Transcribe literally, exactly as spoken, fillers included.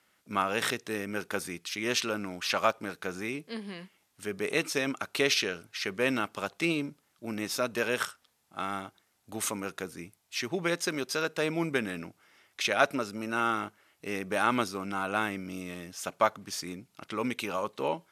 מערכת מרכזית, שיש לנו שרת מרכזי, mm-hmm. ובעצם הקשר שבין הפרטים הוא נעשה דרך הגוף המרכזי, שהוא בעצם יוצר את האמון בינינו. כשאת מזמינה באמזון נעליים מספק בסין, את לא מכירה אותו,